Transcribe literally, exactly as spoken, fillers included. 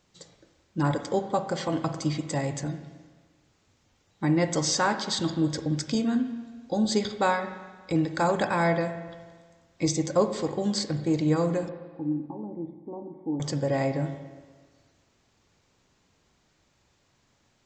naar het oppakken van activiteiten. Maar net als zaadjes nog moeten ontkiemen, onzichtbaar in de koude aarde, is dit ook voor ons een periode om in alle rust plannen voor te bereiden.